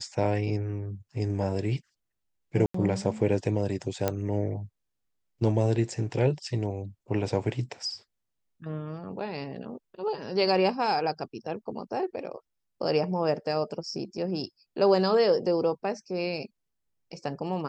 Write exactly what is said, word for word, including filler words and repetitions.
está en, en Madrid, pero por las Oh, afueras de Madrid, o sea, no, no Madrid central, sino por las afueritas. ah, bueno, bueno, llegarías a la capital como tal, pero podrías moverte a otros sitios. Y lo bueno de, de Europa es que están como